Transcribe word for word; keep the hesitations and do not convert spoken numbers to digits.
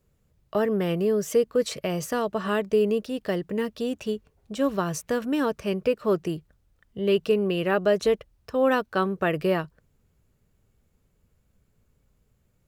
और मैंने उसे कुछ ऐसा उपहार देने की कल्पना की थी जो वास्तव में ऑथेन्टिक होती, लेकिन मेरा बजट थोड़ा कम पड़ गया।